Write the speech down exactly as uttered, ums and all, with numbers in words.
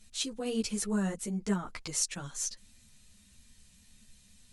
She weighed his words in dark distrust.